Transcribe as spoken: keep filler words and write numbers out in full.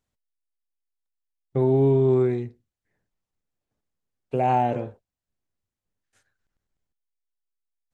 Uy, claro.